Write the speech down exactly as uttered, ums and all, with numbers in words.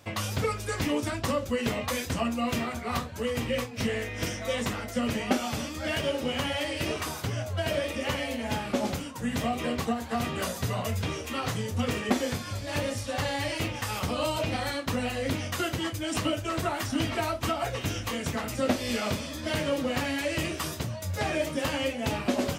From the views and talk we up, they turn on and lock we in jail. There's got to be a better way, better day now. Free from them crack on them gun. My people living, let us stay. I hope and pray. Forgiveness for the rights we have done. There's got to be a better way, better day now.